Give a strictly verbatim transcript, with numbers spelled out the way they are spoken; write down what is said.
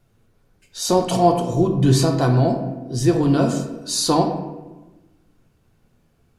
cent trente route de Saint-Amand, zéro neuf, cent